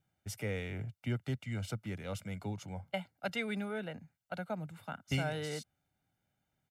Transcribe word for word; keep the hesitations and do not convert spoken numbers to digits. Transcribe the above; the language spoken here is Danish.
skal dyrke det dyr, så bliver det også med en god tur. Ja, og det er jo i Nordjylland, og der kommer du fra. Det... Så, øh,